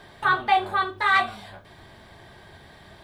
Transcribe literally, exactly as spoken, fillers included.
ความเป็นความตาย